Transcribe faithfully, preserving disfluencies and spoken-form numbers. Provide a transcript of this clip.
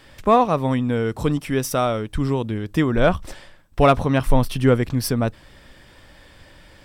Sport, avant une chronique U S A euh, toujours de Théo Leur, pour la première fois en studio avec nous ce matin.